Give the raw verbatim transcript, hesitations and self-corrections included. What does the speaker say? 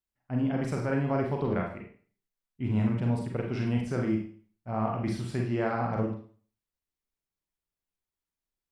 ani aby sa zverejňovali fotografie ich nehnuteľnosti, pretože nechceli, aby susedia